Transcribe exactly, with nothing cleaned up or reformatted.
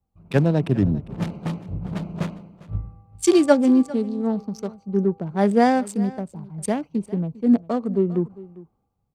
Canal Académie. Si les organismes vivants sont sortis de l'eau par hasard, ce n'est pas par hasard qu'ils s'ématiennent hors de l'eau.